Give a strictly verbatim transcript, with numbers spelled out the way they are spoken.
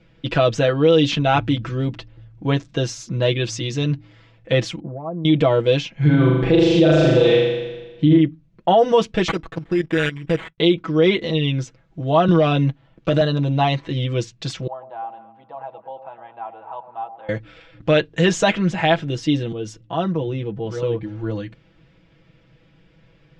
Cubs that really should not be grouped with this negative season. It's one, Yu Darvish, who pitched yesterday. He almost pitched a complete game. He pitched eight great innings, one run, but then in the ninth, he was just worn down, and we don't have the bullpen right now to help him out there. But his second half of the season was unbelievable. Really, so really.